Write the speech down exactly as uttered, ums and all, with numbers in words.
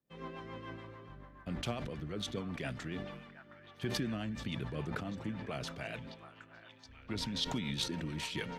On top of the redstone gantry, fifty-nine feet above the concrete blast pad, Grissom squeezed into his ship.